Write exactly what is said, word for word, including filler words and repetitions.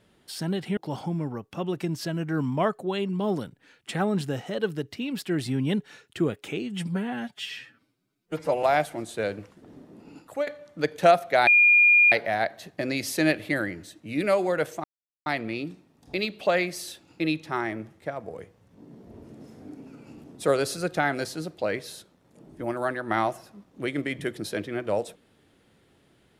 Senate hearing, Oklahoma Republican Senator Mark Wayne Mullen challenged the head of the Teamsters Union to a cage match. The last one said, quit the tough guy act in these Senate hearings. You know where to find me, any place, anytime, cowboy. Sir, this is a time, this is a place. If you want to run your mouth, we can be two consenting adults.